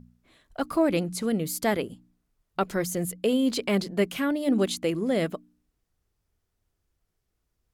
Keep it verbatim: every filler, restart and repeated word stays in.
According to a new study, a person's age and the county in which they live